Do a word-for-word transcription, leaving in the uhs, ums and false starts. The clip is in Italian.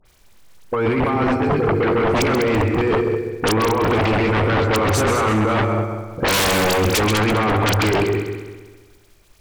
Poi rimaste perché praticamente una volta che viene aperta la serranda eh, c'è una ribalta che